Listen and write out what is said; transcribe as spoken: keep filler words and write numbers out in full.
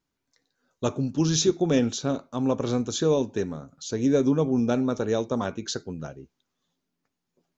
La composició comença amb la presentació del tema, seguida d'un abundant material temàtic secundari.